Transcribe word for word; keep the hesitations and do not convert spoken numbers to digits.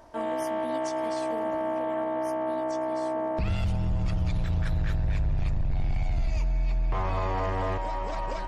Vamos beat, cachorro. Vamos beat, cachorro.